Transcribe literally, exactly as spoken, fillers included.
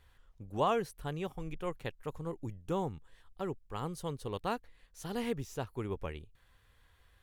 গোৱাৰ স্থানীয় সংগীতৰ ক্ষেত্ৰখনৰ উদ্যম আৰু প্ৰাণচঞ্চলতাক চালেহে বিশ্বাস কৰিব পাৰি।